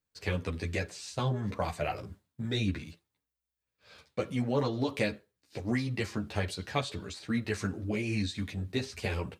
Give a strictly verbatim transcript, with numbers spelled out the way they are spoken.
discount them to get some profit out of them, maybe. But you want to look at three different types of customers, three different ways you can discount